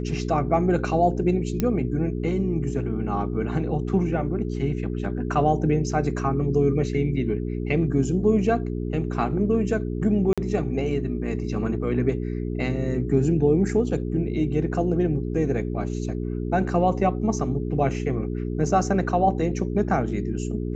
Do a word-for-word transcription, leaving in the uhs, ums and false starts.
çeşit abi. Ben böyle kahvaltı benim için diyorum ya, günün en güzel öğünü abi böyle. Hani oturacağım böyle keyif yapacağım. Yani kahvaltı benim sadece karnımı doyurma şeyim değil böyle. Hem gözüm doyacak hem karnım doyacak. Gün boyu diyeceğim ne yedim be diyeceğim. Hani böyle bir e, gözüm doymuş olacak. Gün e, geri kalanı beni mutlu ederek başlayacak. Ben kahvaltı yapmazsam mutlu başlayamıyorum. Mesela sen de kahvaltı en çok ne tercih ediyorsun?